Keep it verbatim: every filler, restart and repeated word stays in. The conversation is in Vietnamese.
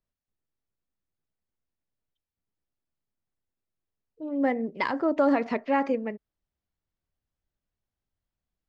Mình đảo cô tô thật thật ra thì mình